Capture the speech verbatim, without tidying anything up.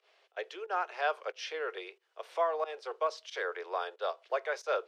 I do not have a charity, a Far Lands or Bust charity lined up. Like I said,